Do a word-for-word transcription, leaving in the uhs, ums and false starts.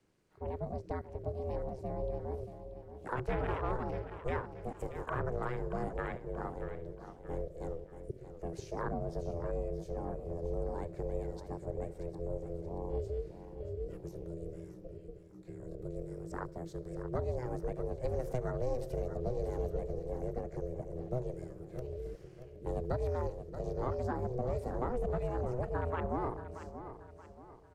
Whenever it was dark, the boogeyman was there in your room? I did it all. Yeah, I would lie in bed at night, you know, and, and those shadows of the leaves, you know, the moonlight coming in and stuff would make things move in the walls. That was the boogeyman. Okay, or the boogeyman was out there someplace. The boogeyman was making it, even if they were leaves to me, the boogeyman was making it, you know, you're going to come and get the boogeyman, okay? And the boogeyman, as long as I had belief in, as long as the boogeyman was written on my wall,